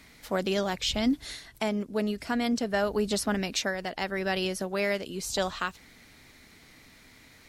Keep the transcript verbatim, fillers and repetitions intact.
for the election. And when you come in to vote, we just want to make sure that everybody is aware that you still have